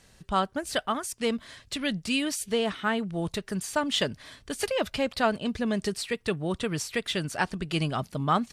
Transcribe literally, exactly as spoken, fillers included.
departments to ask them to reduce their high water consumption. The City of Cape Town implemented stricter water restrictions at the beginning of the month.